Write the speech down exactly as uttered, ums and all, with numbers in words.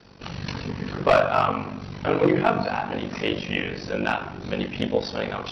But um, and when you have that many page views and that many people spending that much